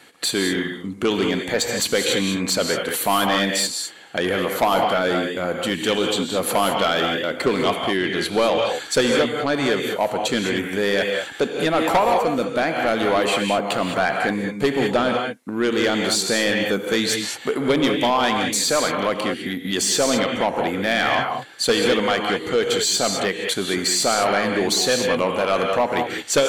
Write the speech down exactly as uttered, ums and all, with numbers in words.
to building and pest inspection, subject to finance. Uh, you have a five-day uh, due diligence, a five-day uh, cooling-off period as well. So you've got plenty of opportunity there. But, you know, quite often the bank valuation might come back, and people don't really understand that these, when you're buying and selling, like you're, you're selling a property now, so you've got to make your purchase subject to the sale and or settlement of that other property. So